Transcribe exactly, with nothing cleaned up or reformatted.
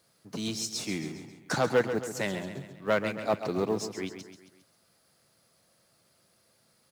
These two, covered with sand, running up the little street.